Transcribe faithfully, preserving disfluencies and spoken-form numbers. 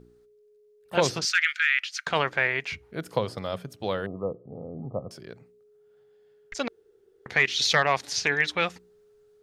That's close. The second page. It's a color page. It's close enough. It's blurry, but uh, you can kind of see it. It's a page to start off the series with.